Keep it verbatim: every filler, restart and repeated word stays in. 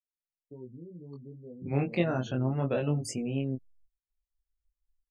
ممكن عشان هما بقالهم سنين